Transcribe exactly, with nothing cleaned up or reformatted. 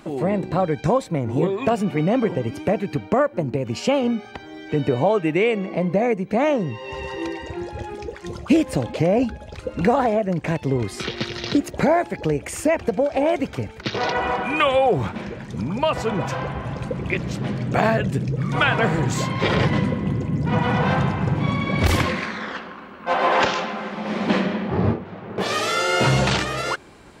A friend Powdered Toast Man here doesn't remember that it's better to burp and bear the shame than to hold it in and bear the pain. It's okay. Go ahead and cut loose. It's perfectly acceptable etiquette. No! Mustn't! It's bad manners!